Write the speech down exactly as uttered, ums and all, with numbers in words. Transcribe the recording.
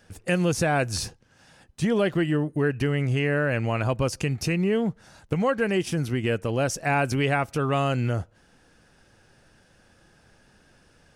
Endless ads. Do you like what you're, we're doing here and want to help us continue? The more donations we get, the less ads we have to run.